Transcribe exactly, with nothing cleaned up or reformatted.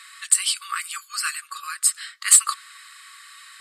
Es handelt sich um ein Jerusalem-Kreuz, dessen